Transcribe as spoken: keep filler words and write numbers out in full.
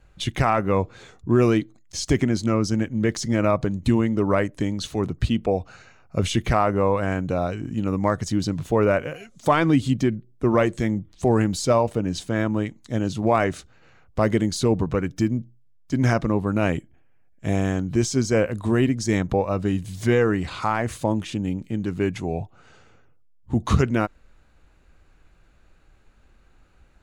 Chicago, really sticking his nose in it and mixing it up and doing the right things for the people of Chicago and, uh, you know, the markets he was in before that. Finally, he did the right thing for himself and his family and his wife by getting sober, but it didn't didn't happen overnight. And this is a great example of a very high-functioning individual who could not